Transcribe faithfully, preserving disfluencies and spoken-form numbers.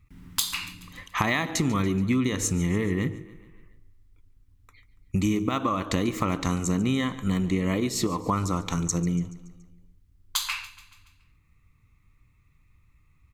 Hayati Mwalimu Julius Nyerere ndiye baba wa taifa la Tanzania na ndiye rais wa kwanza wa Tanzania.